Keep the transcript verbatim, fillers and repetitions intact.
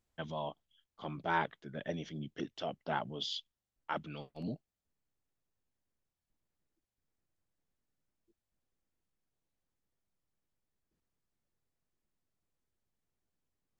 ever come back? Did there anything you picked up that was abnormal?